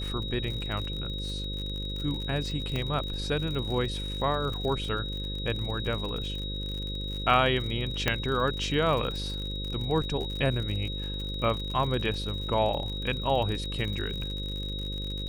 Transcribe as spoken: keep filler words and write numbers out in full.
forbidding countenance, who, as he came up, said in a voice far hoarser and more devilish, "I am the enchanter Archialus, the mortal enemy of Amadis of Gaul and all his kindred."